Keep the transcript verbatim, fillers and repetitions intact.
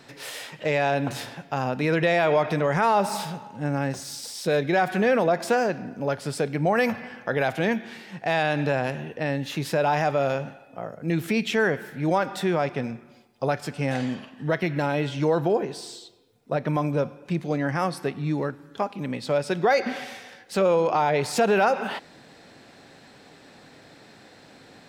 And uh, the other day I walked into her house and I said, "Good afternoon, Alexa." And Alexa said, "Good morning," or "Good afternoon." And uh, and she said, "I have a, a new feature. If you want to, I can, Alexa can recognize your voice, like among the people in your house that you are talking to me." So I said, "Great." So I set it up.